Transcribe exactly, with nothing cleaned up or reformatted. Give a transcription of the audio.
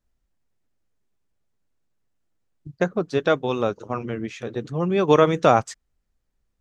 দেখো, যেটা বললা ধর্মের বিষয়, যে ধর্মীয় গোঁড়ামি তো আছে।